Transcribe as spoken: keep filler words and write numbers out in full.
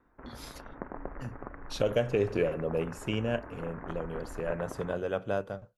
Yo acá estoy estudiando medicina en la Universidad Nacional de La Plata.